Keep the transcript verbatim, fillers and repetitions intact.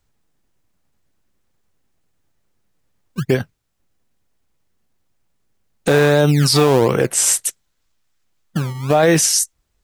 Okay. Ähm, so, jetzt weißt